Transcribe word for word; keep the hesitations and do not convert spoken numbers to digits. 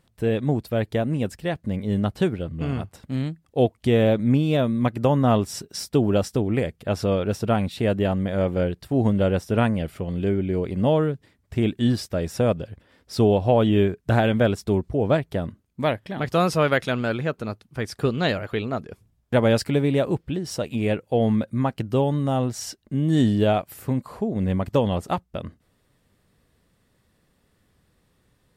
eh, motverka nedskräpning i naturen bland annat. Mm. Mm. Och eh, med McDonalds stora storlek, alltså restaurangkedjan med över tvåhundra restauranger från Luleå i norr till Ystad i söder, så har ju det här en väldigt stor påverkan. Verkligen. McDonalds har ju verkligen möjligheten att faktiskt kunna göra skillnad ju. Grabbar, jag skulle vilja upplysa er om McDonalds nya funktion i McDonalds-appen.